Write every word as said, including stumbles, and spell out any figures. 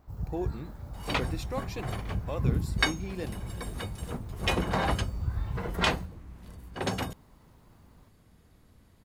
potent for destruction, others for healing.